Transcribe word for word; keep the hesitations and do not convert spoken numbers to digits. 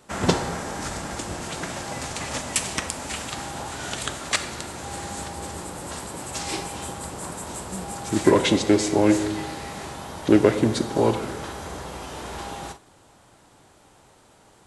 The production's now slowing. No vacuum supplied.